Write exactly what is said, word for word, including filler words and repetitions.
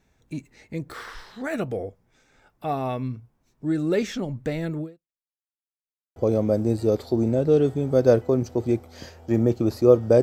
incredible um, relational bandwidth. پایان بندی زیاد خوبی نداره فیلم و در کل میشه گفت یک ریمیک بسیار بد